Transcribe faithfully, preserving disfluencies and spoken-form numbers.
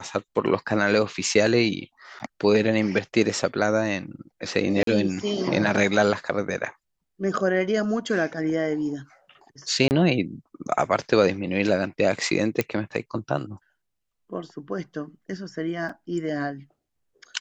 pasar por los canales oficiales y pudieran invertir esa plata, en ese dinero sí, en, sí. en arreglar las carreteras. Mejoraría mucho la calidad de vida. Sí, ¿no? Y aparte va a disminuir la cantidad de accidentes que me estáis contando. Por supuesto, eso sería ideal.